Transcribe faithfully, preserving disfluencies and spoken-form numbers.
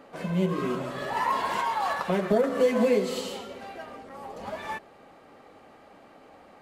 community. My birthday wish